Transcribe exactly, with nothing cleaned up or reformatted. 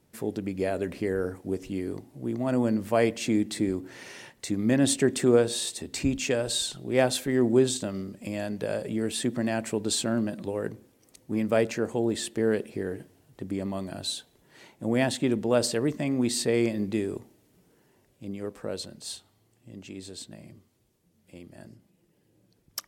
To be gathered here with you. We want to invite you to, to minister to us, to teach us. We ask for your wisdom and uh, your supernatural discernment, Lord. We invite your Holy Spirit here to be among us. And we ask you to bless everything we say and do in your presence. In Jesus' name, amen.